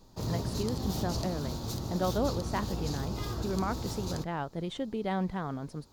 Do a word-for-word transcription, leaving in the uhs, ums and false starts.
and excused himself early, and although it was Saturday night, he remarked as he went out that he should be downtown on some